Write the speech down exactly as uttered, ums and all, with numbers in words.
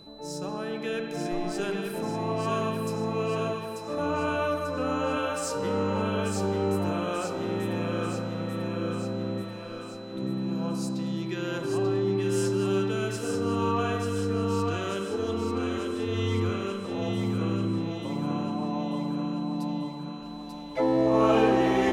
Sei gepriesen, Vater, Herr des Himmels und der Erde. Du hast die Geheimnisse des Leichtesten Unmündigen offenbart.